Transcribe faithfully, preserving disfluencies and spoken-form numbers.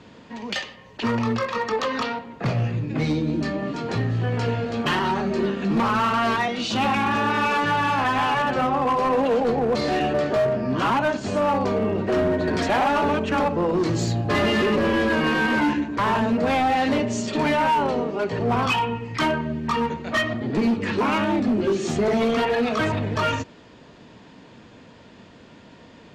Me and my shadow, not a soul to tell our troubles. And when it's twelve o'clock, we climb the stairs.